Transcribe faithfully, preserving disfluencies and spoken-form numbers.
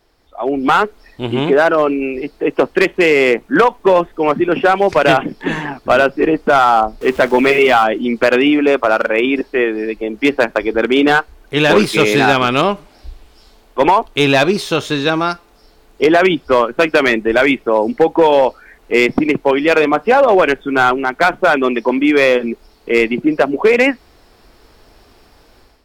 aún más, uh-huh. y quedaron est- estos trece locos, como así lo llamo, para, para hacer esta, esta comedia imperdible, para reírse desde que empieza hasta que termina. El aviso porque, se nada, llama, ¿no? ¿Cómo? El aviso se llama. El aviso, exactamente, el aviso. Un poco, eh, sin spoilear demasiado, bueno, es una, una casa en donde conviven eh, distintas mujeres,